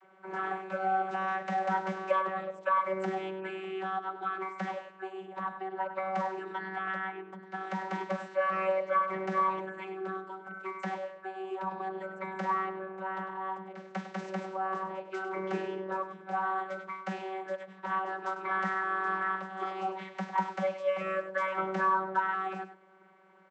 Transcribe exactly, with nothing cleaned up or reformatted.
I love like that I've been getting it's trying to take me. All I want is take me. I feel like I owe you my life. I need to stay, trying to night. Ain't no one if you take me. I'm willing to sacrifice. This is why you keep on running in and out of my mind. I think you think I'm fine.